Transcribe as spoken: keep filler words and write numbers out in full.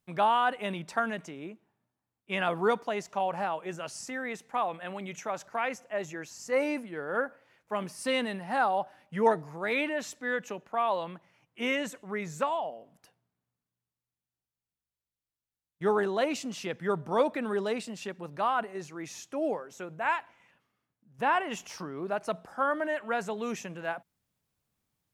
God in eternity in a real place called hell is a serious problem. And when you trust Christ as your Savior from sin and hell, your greatest spiritual problem is resolved. Your relationship, your broken relationship with God is restored. So that, that is true. That's a permanent resolution to that